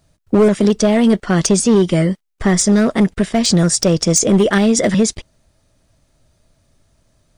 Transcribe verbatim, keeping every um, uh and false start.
willfully tearing apart his ego, personal and professional status in the eyes of his peers.